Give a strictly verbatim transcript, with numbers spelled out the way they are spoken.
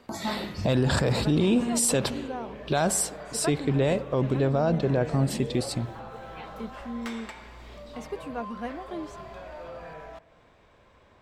Elle relie cette place circulaire au boulevard de la Constitution. Et puis, est-ce que tu vas vraiment réussir ?